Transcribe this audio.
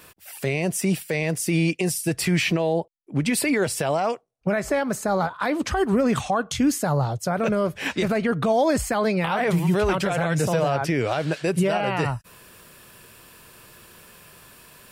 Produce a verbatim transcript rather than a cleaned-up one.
fancy, fancy, institutional. Would you say you're a sellout? When I say I'm a sellout, I've tried really hard to sell out. So I don't know if, yeah. if like your goal is selling out. I have really tried hard to sell out, out too. I've, that's yeah. not a